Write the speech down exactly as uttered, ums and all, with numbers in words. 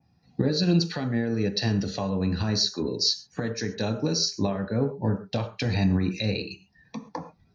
Residents primarily attend the following high schools: Frederick Douglass, Largo, or Doctor Henry A.